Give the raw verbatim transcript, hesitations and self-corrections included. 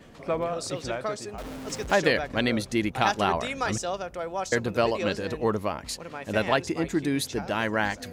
Hi there, my name is Didi Kotlauer. I'm in development at Ortovox, and I'd like to introduce the Diract